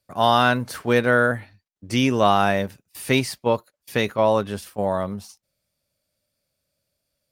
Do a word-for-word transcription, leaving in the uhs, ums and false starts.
on Twitter, D Live, Facebook, Fakeologist forums.